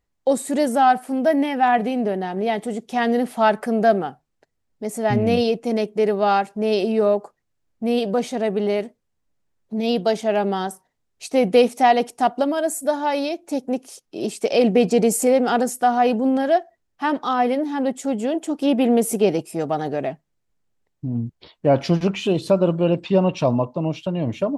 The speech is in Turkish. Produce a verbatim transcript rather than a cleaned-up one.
O süre zarfında ne verdiğin de önemli. Yani çocuk kendinin farkında mı? Mesela ne Hmm. yetenekleri var, ne yok, neyi başarabilir, neyi başaramaz. İşte defterle kitapla mı arası daha iyi, teknik işte el becerisiyle mi arası daha iyi, bunları hem ailenin hem de çocuğun çok iyi bilmesi gerekiyor bana göre. Hmm. Ya çocuk şey sanırım böyle piyano çalmaktan hoşlanıyormuş ama